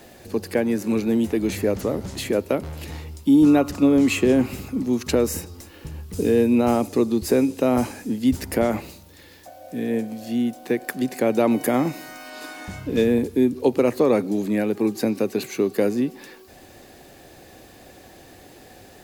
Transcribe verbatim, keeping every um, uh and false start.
spotkanie z możnymi tego świata, świata i natknąłem się wówczas na producenta Witka, Witek, Witka Adamka, operatora głównie, ale producenta też przy okazji.